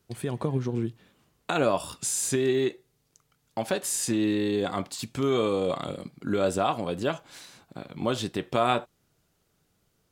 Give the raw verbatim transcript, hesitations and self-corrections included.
qu'on fait encore aujourd'hui? Alors, c'est... En fait, c'est un petit peu euh, le hasard, on va dire. Euh, moi, j'étais pas